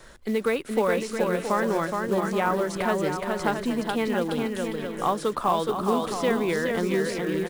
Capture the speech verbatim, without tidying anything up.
In the Great Forest in the far north lives Yowler's cousin, Tufty the Canada Lynx, also called Luke Serrier and Lucy.